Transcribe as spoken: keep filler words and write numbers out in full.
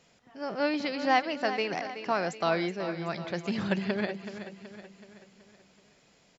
No, no, we should we should like make something like come up with a story so it'll be more interesting for them, right?